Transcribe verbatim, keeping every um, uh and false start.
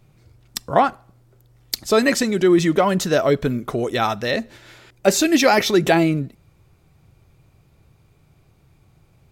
Right. So the next thing you'll do is you'll go into the open courtyard there. As soon as you actually gain